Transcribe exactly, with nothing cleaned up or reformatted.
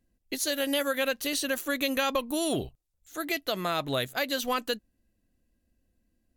It said I never got a taste of the friggin' gabagool. Forget the mob life. I just want the...